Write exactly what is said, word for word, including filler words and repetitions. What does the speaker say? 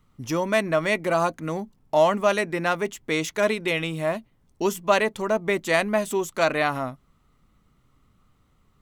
ਜੋ ਮੈਂ ਨਵੇਂ ਗ੍ਰਾਹਕ ਨੂੰ ਆਉਣ ਵਾਲੇ ਦਿਨਾਂ ਵਿੱਚ ਪੇਸ਼ਕਾਰੀ ਦੇਣੀ ਹੈ, ਉਸ ਬਾਰੇ ਥੋੜ੍ਹਾ ਬੇਚੈਨ ਮਹਿਸੂਸ ਕਰ ਰਿਹਾ ਹਾਂ।